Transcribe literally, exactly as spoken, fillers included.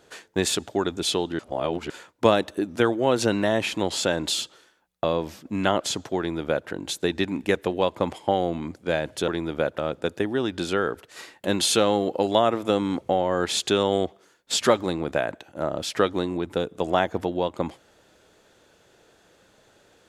They supported the soldiers. But there was a national sense of not supporting the veterans. They didn't get the welcome home that uh, the vet uh, that they really deserved. And so a lot of them are still struggling with that, uh, struggling with the, the lack of a welcome